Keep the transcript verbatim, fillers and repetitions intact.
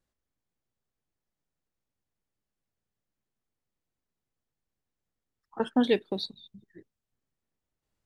Franchement, je l'ai pris au sens.